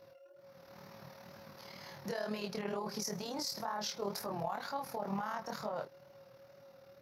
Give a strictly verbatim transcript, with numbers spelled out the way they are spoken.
De meteorologische dienst waarschuwt voor morgen voor matige